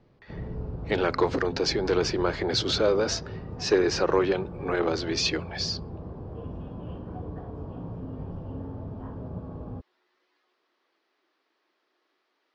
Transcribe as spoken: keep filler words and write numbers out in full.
En la confrontación de las imágenes usadas, se desarrollan nuevas visiones.